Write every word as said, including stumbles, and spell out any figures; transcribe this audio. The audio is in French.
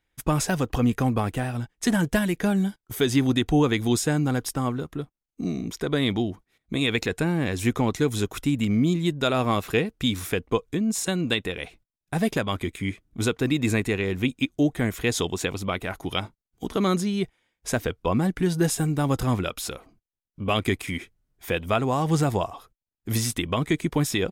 Vous pensez à votre premier compte bancaire, là. Tu sais, dans le temps à l'école, là, vous faisiez vos dépôts avec vos scènes dans la petite enveloppe, là. Hum, c'était bien beau. Mais avec le temps, à ce vieux compte-là vous a coûté des milliers de dollars en frais, puis vous ne faites pas une scène d'intérêt. Avec la Banque Q, vous obtenez des intérêts élevés et aucun frais sur vos services bancaires courants. Autrement dit, ça fait pas mal plus de scènes dans votre enveloppe, ça. Banque Q. Faites valoir vos avoirs. Visitez banque q point c a